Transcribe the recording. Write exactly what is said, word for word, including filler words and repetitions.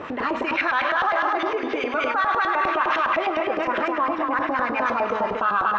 ได้สิคะได้ได้ดีมากๆเลยค่ะถ้าอย่างนั้นเดี๋ยวจะให้น้องพนักงานเนี่ยคอยเดินตาม